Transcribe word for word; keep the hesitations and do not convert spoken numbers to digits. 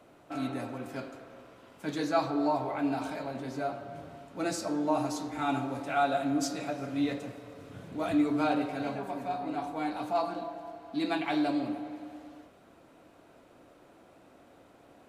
العقيدة والفقه، فجزاه الله عنا خير الجزاء، ونسأل الله سبحانه وتعالى أن يصلح ذريته وأن يبارك له. وفاؤنا أخواني الأفاضل لمن علمونا.